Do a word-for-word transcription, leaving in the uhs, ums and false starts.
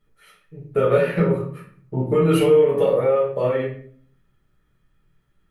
تمام. وكل شوية يقول له طيب.